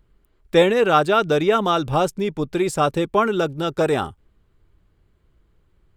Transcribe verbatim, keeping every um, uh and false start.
તેણે રાજા દરિયા માલભાસની પુત્રી સાથે પણ લગ્ન કર્યાં.